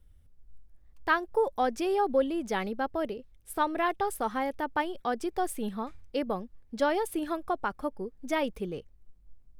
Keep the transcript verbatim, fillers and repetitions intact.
ତାଙ୍କୁ ଅଜେୟ ବୋଲି ଜାଣିବା ପରେ, ସମ୍ରାଟ ସହାୟତା ପାଇଁ ଅଜିତ ସିଂହ ଏବଂ ଜୟ ସିଂହଙ୍କ ପାଖକୁ ଯାଇଥିଲେ ।